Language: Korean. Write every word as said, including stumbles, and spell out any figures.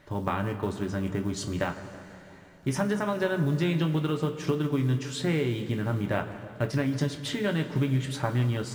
더 많을 것으로 예상이 되고 있습니다. 이 산재 사망자는 문재인 정부 들어서 줄어들고 있는 추세이기는 합니다. 지난 이천십칠 년에 구백육십사 명이었습니다.